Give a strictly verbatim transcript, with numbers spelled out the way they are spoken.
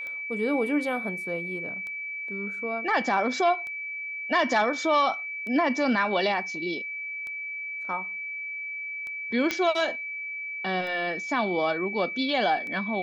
我觉得我就是这样很随意的，比如说，那假如说，那假如说，那就拿我俩举例，好，比如说，呃，像我如果毕业了，然后